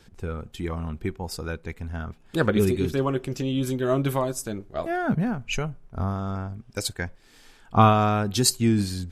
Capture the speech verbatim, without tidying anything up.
to, to your own people so that they can have yeah but really if, they, if they want to continue using their own device, then well yeah yeah sure uh, that's okay. Uh, just use